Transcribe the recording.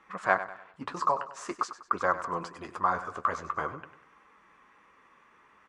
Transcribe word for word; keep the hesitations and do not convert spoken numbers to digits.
In fact, it has got six chrysanthemums in its mouth at the present moment.